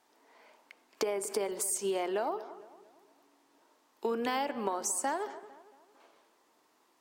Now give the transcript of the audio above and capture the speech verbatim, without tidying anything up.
Desde el cielo, una hermosa